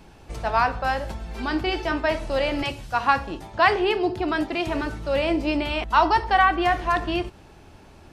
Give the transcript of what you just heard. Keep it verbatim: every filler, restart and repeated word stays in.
सवाल पर मंत्री चंपई सोरेन ने कहा कि कल ही मुख्यमंत्री हेमंत सोरेन जी ने अवगत करा दिया था कि